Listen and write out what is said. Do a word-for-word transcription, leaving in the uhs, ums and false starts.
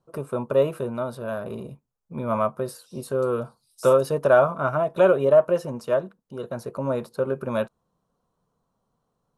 que fue un pre-IFES, ¿no? O sea, y mi mamá pues hizo todo ese trabajo, ajá, claro, y era presencial y alcancé como a ir solo el primer